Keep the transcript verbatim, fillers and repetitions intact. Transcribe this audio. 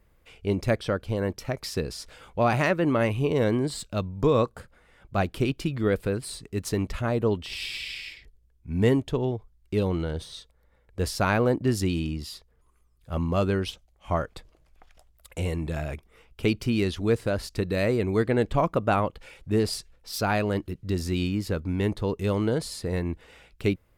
in Texarkana, Texas. Well, I have in my hands a book by K T Griffiths. It's entitled Shh, Mental Illness, the Silent Disease, A Mother's Heart. And uh, K T is with us today, and we're going to talk about this silent disease of mental illness. And K T,